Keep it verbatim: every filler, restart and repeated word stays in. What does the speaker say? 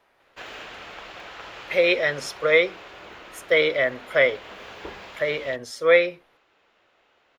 Pay and spray, stay and pray. Play and sway.